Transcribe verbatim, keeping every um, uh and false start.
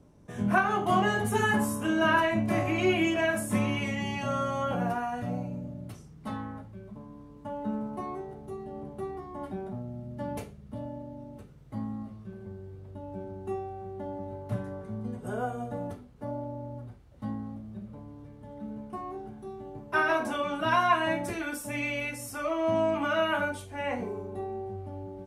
I wanna touch the light, the heat I see in your eyes. Love, I don't like to see so much pain.